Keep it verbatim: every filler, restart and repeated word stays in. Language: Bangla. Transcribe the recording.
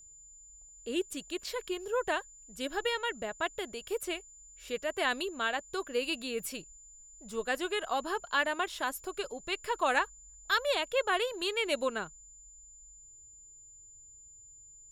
এই চিকিৎসা কেন্দ্রটা যেভাবে আমার ব্যাপারটা দেখেছে সেটাতে আমি মারাত্মক রেগে গিয়েছি। যোগাযোগের অভাব আর আমার স্বাস্থ্যকে উপেক্ষা করা আমি একেবারেই মেনে নেব না।